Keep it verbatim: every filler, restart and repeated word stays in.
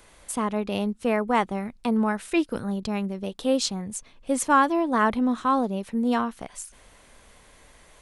Saturday in fair weather, and more frequently during the vacations, his father allowed him a holiday from the office.